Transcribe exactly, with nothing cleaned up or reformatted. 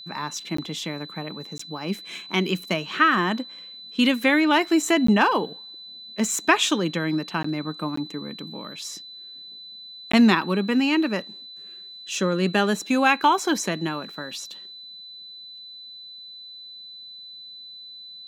asked him to share the credit with his wife. And if they had, he'd have very likely said no, especially during the time they were going through a divorce. And that would have been the end of it. Surely Bella Spewak also said no at first.